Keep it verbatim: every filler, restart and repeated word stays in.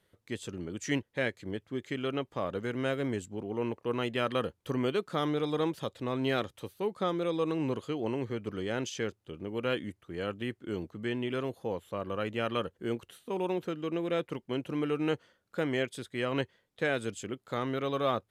geçirilmek üçün häkimet wekillerine para vermäge mezbur bolanlyklaryny aýdýarlar. Türmede kameralarym satyn alynýar. Tutsaw kameralarynyň nyrhy onuň hödürleýän şertlerine görä üýtgýär diýip öňkü bennilerin howsarlar aýdýarlar. Öňkü tutsawlaryň sözlerine görä türkmen türmelerine kommersiýa ýagny täzirçilik kameralary